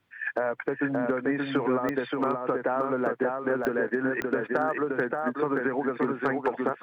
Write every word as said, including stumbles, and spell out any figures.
Euh, peut-être une donnée euh, sur l'endettement total, la dette nette de la ville est stable, c'est de zéro virgule cinq pour cent.